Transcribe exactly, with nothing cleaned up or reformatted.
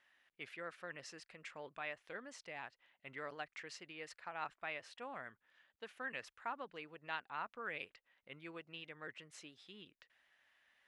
If your furnace is controlled by a thermostat and your electricity is cut off by a storm, the furnace probably would not operate and you would need emergency heat.